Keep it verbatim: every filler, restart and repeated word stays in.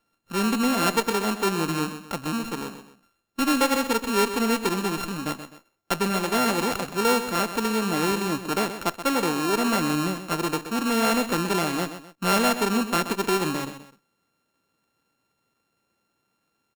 ரெண்டுமே ஆபத்துல தான் போய் முடியும் அப்படின்னு சொல்லுவார். இது இளவரசருக்கு ஏற்கனவே தெரிஞ்ச விஷயம் தான். அதனாலதான் அவரு அவ்வளவு காத்துலையும் மழையிலையும் கூட கப்பலோட ஓரமா நின்று அவரோட கூர்மையான கண்களால நாலாபுரமும் பார்த்துக்கிட்டே வந்தாரு.